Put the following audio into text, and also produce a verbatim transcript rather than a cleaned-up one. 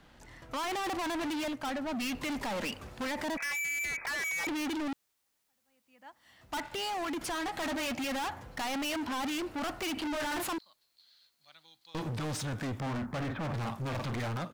വയനാട് വനവല്ലിയിൽ കടുവ വീട്ടിൽ കയറി. പുഴക്കര വീടിനുള്ളിൽ കടുവ എത്തിയത്. പട്ടിയെ ഓടിച്ചാണ് കടുവ എത്തിയത്. കയമയും ഭാര്യയും പുറത്തിരിക്കുമ്പോഴാണ് സംഭവം. വനവകുപ്പ് ഉദ്യോഗസ്ഥരെത്തി ഇപ്പോൾ പരിശോധന നടത്തുകയാണ്.